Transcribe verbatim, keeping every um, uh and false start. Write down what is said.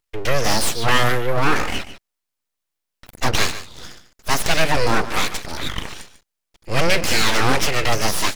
and do this wherever you are. Okay, let's get even more practical. When you're done, I want you to do this